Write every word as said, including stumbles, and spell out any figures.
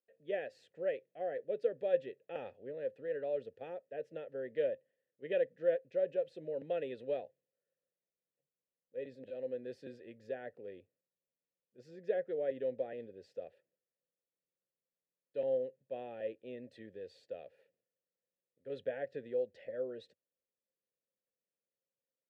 Yes, great. All right, what's our budget? Ah, we only have three hundred dollars a pop. That's not very good. We got to dr- dredge up some more money as well. Ladies and gentlemen, this is exactly, this is exactly why you don't buy into this stuff. Don't buy into this stuff. It goes back to the old terrorist